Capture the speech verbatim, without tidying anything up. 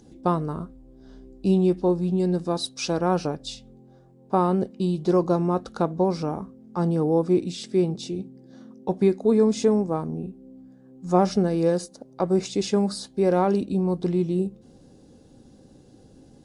Pana i nie powinien was przerażać. Pan i droga Matka Boża, aniołowie i święci opiekują się wami. Ważne jest, abyście się wspierali i modlili